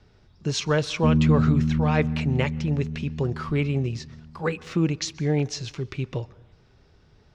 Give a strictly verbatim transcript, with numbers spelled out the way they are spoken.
This restaurateur who thrived connecting with people and creating these great food experiences for people.